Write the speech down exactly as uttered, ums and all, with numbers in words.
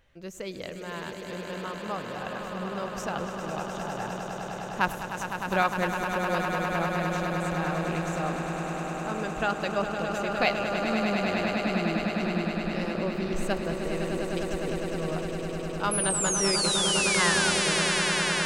Du säger med, med mamma att göra, för hon har också alltid varit så här, haft, haft bra självförtroende, bra självkänsla och liksom, ja, men prata gott om sig själv och visat att det är väldigt viktigt och, ja, men att man duger som man är.